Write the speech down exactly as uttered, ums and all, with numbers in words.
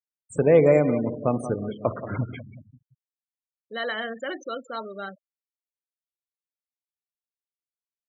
بس ده جايه من المستنصر مش اكتر. لا لا انا هسألك سؤال صعب بقى.